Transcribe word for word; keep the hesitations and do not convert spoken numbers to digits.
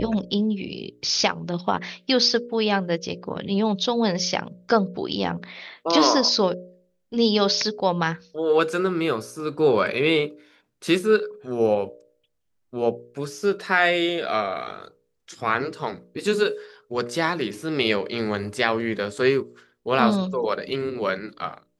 用英语想的话又是不一样的结果，你用中文想更不一样。就是说，你有试过吗？我我真的没有试过诶，因为其实我我不是太呃传统，也就是我家里是没有英文教育的，所以我老实说嗯我的英文呃